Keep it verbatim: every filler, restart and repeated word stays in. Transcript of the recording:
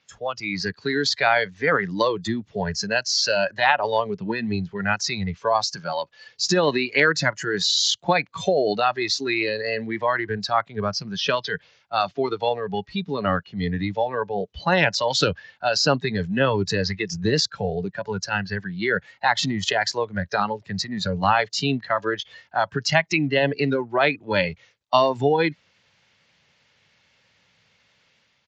twenties, a clear sky, very low dew points, and that's uh, that along with the wind means we're not seeing any frost develop. Still, the air temperature is quite cold, obviously, and, and we've already been talking about some of the shelter uh, for the vulnerable people in our community. Vulnerable plants, also uh, something of note as it gets this cold a couple of times every year. Action News Jack's Logan McDonald continues our live team coverage, uh, protecting them in the right way. Avoid